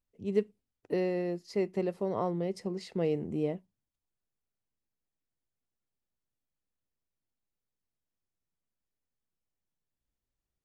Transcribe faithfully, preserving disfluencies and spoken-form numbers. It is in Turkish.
Gidip e, şey telefon almaya çalışmayın diye.